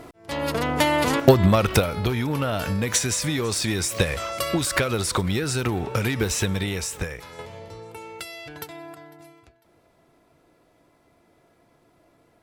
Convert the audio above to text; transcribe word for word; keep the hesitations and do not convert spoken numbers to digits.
Od marta do juna nek se svi osvijeste. U Skadarskom jezeru ribe se mrijeste.